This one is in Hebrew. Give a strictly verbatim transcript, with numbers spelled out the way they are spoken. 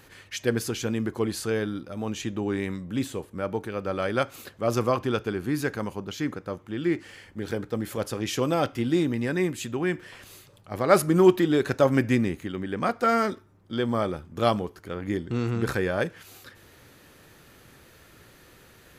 שתים עשרה שנים בכל ישראל, המון שידורים, בלי סוף, מהבוקר עד הלילה, ואז עברתי לטלוויזיה כמה חודשים, כתב פלילי, מלחמת המפרץ הראשונה, טילים, עניינים, שידורים, אבל אז בינו אותי לכתב מדיני, כאילו מלמטה למעלה, דרמות כרגיל mm-hmm. בחיי.